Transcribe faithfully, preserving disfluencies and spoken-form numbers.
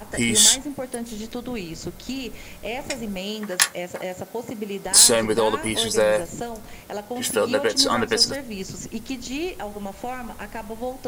Peace. Same with all the pieces there. Just fill the bits on the bits of the